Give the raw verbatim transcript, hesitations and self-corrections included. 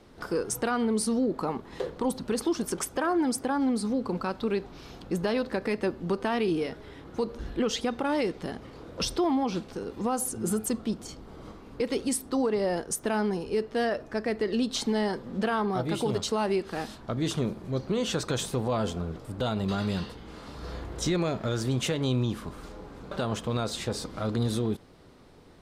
к странным звукам, просто прислушаться к странным-странным звукам, которые издает какая-то батарея. Вот, Лёш, я про это. Что может вас зацепить? Это история страны, это какая-то личная драма Объясню. какого-то человека. Объясню. Вот мне сейчас кажется важным в данный момент тема развенчания мифов. Потому что у нас сейчас организуют